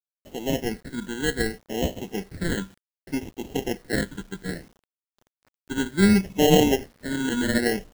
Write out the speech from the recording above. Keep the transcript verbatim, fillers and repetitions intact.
delivered to deliver all of the current to specific characters of the game. It is used both in the manner